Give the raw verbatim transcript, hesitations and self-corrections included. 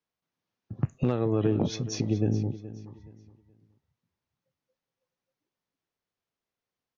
Leɣdeṛ yusa-d seg idammen.